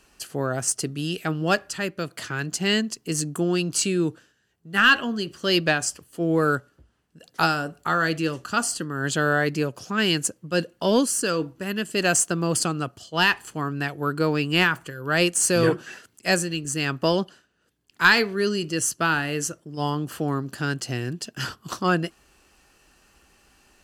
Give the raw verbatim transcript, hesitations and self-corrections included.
for us to be, and what type of content is going to not only play best for uh, our ideal customers or our ideal clients, but also benefit us the most on the platform that we're going after, right? So yep. as an example, I really despise long form content on